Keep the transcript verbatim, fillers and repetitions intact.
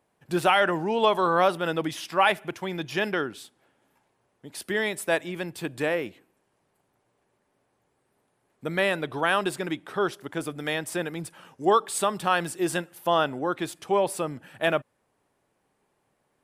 desire to rule over her husband, and there'll be strife between the genders. We experience that even today. The man, the ground is going to be cursed because of the man's sin. It means work sometimes isn't fun. Work is toilsome and a